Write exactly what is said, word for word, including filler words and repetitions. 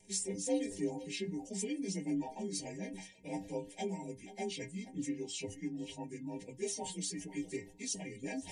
استئذنت يوم بشأن couvrir les événements en Israël, rapporte Al Arabi Al Jadid, une vidéo sur une montrant des membres des forces de sécurité israéliennes